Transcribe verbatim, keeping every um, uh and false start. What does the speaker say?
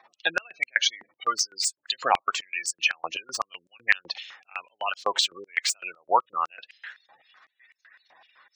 And that, I think, actually poses different opportunities and challenges. On the one hand, um, a lot of folks are really excited about working on it.